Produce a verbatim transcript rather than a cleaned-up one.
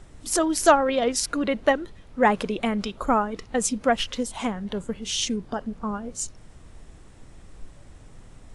So sorry I scooted them, Raggedy Andy cried as he brushed his hand over his shoe-button eyes.